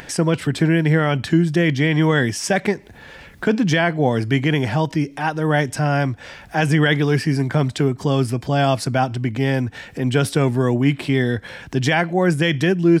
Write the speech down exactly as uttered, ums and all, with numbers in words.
So much for tuning in here on Tuesday, January second. Could the Jaguars be getting healthy at the right time as the regular season comes to a close? The playoffs about to begin in just over a week here. The Jaguars, they did lose